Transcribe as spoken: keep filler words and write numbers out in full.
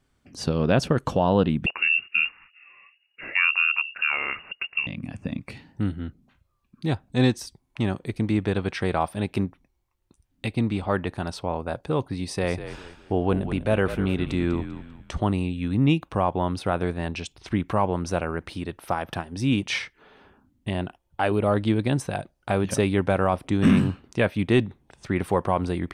So that's where quality being, I think. Mm-hmm. Yeah, and it's, you know, it can be a bit of a trade-off, and it can it can be hard to kind of swallow that pill, because you say, say, well, wouldn't well, it be better, better for me to do, do twenty unique problems rather than just three problems that are repeated five times each? And I would argue against that. I would yeah. say you're better off doing, yeah, if you did three to four problems that you repeat